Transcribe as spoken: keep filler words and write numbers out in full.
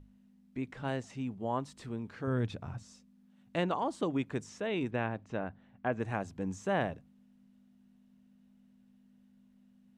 because he wants to encourage us. And also we could say that, uh, as it has been said,